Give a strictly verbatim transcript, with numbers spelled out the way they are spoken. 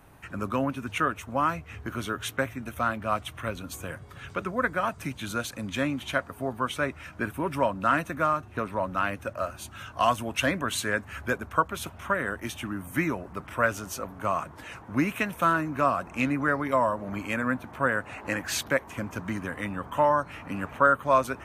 And they'll go into the church. Why? Because they're expecting to find God's presence there. But the Word of God teaches us in James chapter four, verse eight, that if we'll draw nigh to God, He'll draw nigh to us. Oswald Chambers said that the purpose of prayer is to reveal the presence of God. We can find God anywhere we are when we enter into prayer and expect Him to be there, in your car, in your prayer closet,